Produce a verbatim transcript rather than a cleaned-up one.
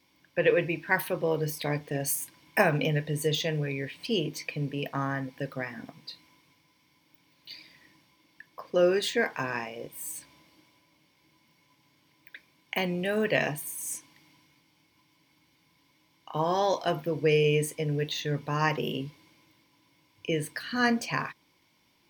But it would be preferable to start this um, in a position where your feet can be on the ground. Close your eyes and notice all of the ways in which your body is contact